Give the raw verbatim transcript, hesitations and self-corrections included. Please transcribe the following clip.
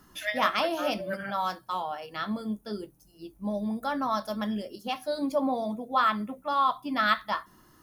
อย่าให้เห็นมึงนอนต่ออีกนะมึงตื่นกี่โมงมึงก็นอนจนมันเหลืออีกแค่ครึ่งชั่วโมงทุกวันทุกรอบที่นัดอ่ะ